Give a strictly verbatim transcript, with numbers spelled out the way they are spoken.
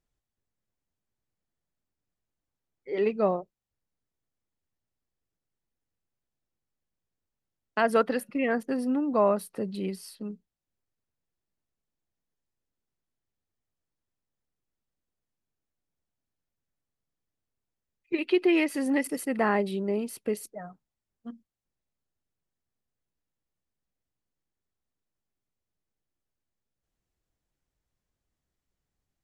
Ele gosta. As outras crianças não gostam disso. E que tem essas necessidades, né, especial.